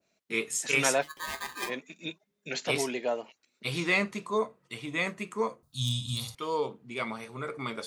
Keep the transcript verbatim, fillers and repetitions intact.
Es, es, una es, no está es, publicado. Es idéntico, es idéntico y, y esto, digamos, es una recomendación